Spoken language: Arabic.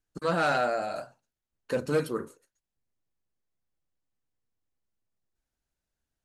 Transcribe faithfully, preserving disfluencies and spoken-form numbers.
اسمها كارتون نتورك.